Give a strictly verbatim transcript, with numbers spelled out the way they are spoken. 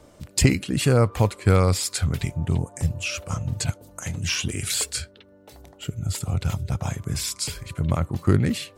täglicher Podcast, mit dem du entspannt einschläfst. Schön, dass du heute Abend dabei bist. Ich bin Marco König